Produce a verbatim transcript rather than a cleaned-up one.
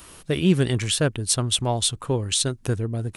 They even intercepted some small succours sent thither by the